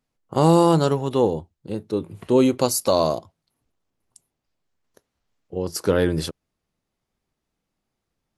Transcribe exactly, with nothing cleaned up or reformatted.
ああ、なるほど。えっと、どういうパスタを作られるんでしょ